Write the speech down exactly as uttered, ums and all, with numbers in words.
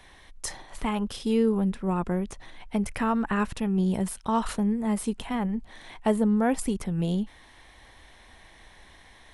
Thank you and Robert, and come after me as often as you can, as a mercy to me.